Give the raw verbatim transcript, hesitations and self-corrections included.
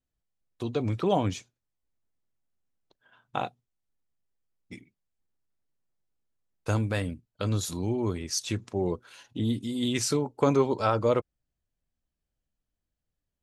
Tudo é muito longe. Ah, e também, anos-luz, tipo, e, e isso quando agora